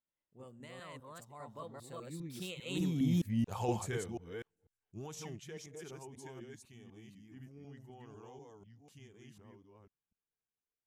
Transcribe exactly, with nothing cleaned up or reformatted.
Well, now it's a hard bubble, so you can't leave the hotel. Once you check into the hotel, you can't leave. Even when we go on the road, you can't leave.